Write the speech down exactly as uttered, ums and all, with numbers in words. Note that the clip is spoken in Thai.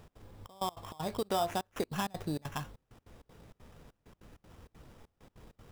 ก็ขอให้คุณรอสักสิบห้านาทีนะคะ